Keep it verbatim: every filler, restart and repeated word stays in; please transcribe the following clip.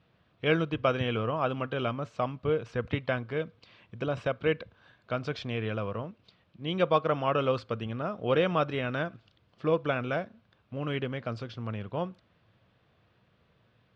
எழுநூற்றி பதினேழு வரும். அது மட்டும் இல்லாமல் சம்பு, செப்டிக் டேங்க்கு இதெல்லாம் செப்பரேட் கன்ஸ்ட்ரக்ஷன் ஏரியாவில் வரும். நீங்கள் பார்க்குற மாடல் ஹவுஸ் பார்த்திங்கன்னா ஒரே மாதிரியான ஃப்ளோர் பிளானில் மூணு வீடுமே கன்ஸ்ட்ரக்ஷன் பண்ணியிருக்கோம்.